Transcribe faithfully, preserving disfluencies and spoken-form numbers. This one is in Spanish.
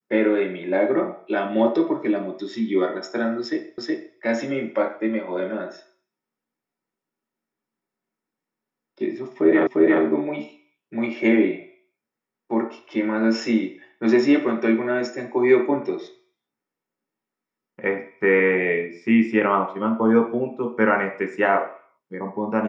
pero de milagro, la moto, porque la moto siguió arrastrándose, casi me impacta y me jode más. Que eso fue, fue algo muy, muy heavy, porque qué más así. No sé si de pronto alguna vez te han cogido puntos. Este, sí, sí, hermano, sí me han cogido puntos, pero anestesiado. Hubieron puntos